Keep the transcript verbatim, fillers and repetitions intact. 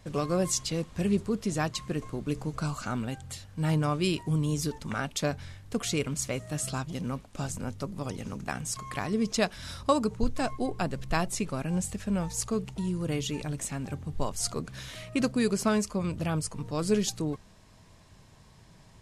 Glogovac će prvi put izaći pred publiku kao Hamlet, najnoviji u nizu tumača tog širom sveta slavljenog, poznatog, voljenog Danskog Kraljevića, ovoga puta u adaptaciji Gorana Stefanovskog i u režiji Aleksandra Popovskog. I dok u Jugoslovenskom dramskom pozorištu